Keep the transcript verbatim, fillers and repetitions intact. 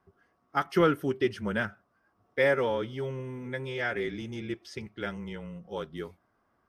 actual footage mo na. Pero yung nangyayari, linilip sync lang yung audio.